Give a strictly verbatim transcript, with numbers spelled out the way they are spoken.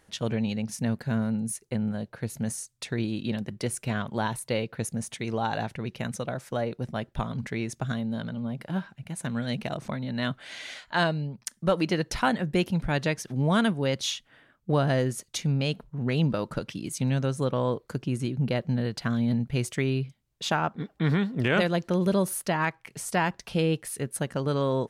children eating snow cones in the Christmas tree, you know, the discount last day Christmas tree lot after we canceled our flight with like palm trees behind them. And I'm like, oh, I guess I'm really in California now. Um, but we did a ton of baking projects, one of which was to make rainbow cookies. You know, those little cookies that you can get in an Italian pastry shop. Mm-hmm, yeah. They're like the little stack stacked cakes. It's like a little